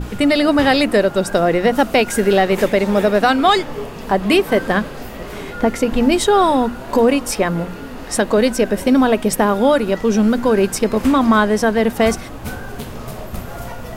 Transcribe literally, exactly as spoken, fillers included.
Γιατί είναι λίγο μεγαλύτερο το story, δεν θα παίξει δηλαδή το περίφημο των παιδών μόλ. Αντίθετα, θα ξεκινήσω κορίτσια μου. Στα κορίτσια απευθύνομαι, αλλά και στα αγόρια που ζουν με κορίτσια, που έχουν μαμάδες, αδερφές.